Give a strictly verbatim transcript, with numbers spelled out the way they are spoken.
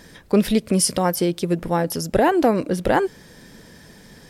конфліктні ситуації, які відбуваються з брендом, з брендом.